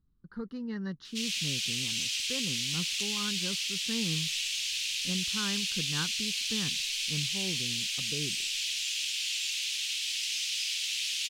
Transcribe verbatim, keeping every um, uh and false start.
The cooking and the cheese making and the spinning must go on just the same, and time could not be spent in holding a baby.